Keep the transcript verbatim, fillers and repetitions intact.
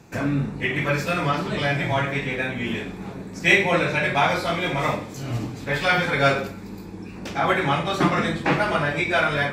ఎట్టి పరిస్థితుల్లో master plan ని మోడిఫై చేయడానికి వీల్లేదు. స్టేక్ హోల్డర్స్ అంటే భాగస్వాములు మనం, స్పెషల్ ఆఫీసర్ కాదు కాబట్టి మనతో సంప్రదించుకుంటా మన అంగీకారం లేక